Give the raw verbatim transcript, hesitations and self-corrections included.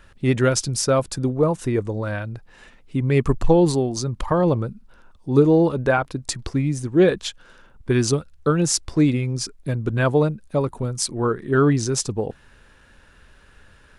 He addressed himself to the wealthy of the land. He made proposals in Parliament, little adapted to please the rich, but his earnest pleadings and benevolent eloquence were irresistible.